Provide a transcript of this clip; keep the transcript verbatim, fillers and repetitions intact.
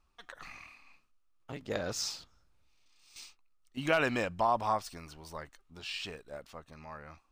I guess. You gotta admit, Bob Hoskins was like the shit at fucking Mario.